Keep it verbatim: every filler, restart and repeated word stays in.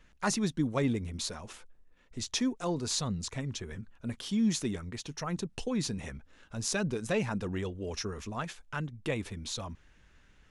As he was bewailing himself, his two elder sons came to him and accused the youngest of trying to poison him, and said that they had the real water of life and gave him some.